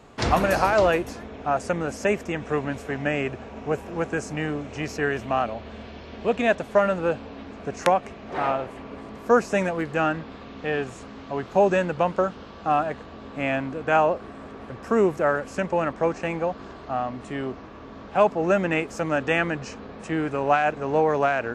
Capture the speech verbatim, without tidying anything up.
I'm going to highlight uh, some of the safety improvements we made with, with this new G-Series model. Looking at the front of the, the truck, uh, first thing that we've done is uh, we pulled in the bumper uh, and that improved our simple and approach angle um, to help eliminate some of the damage to the, lad the lower ladder.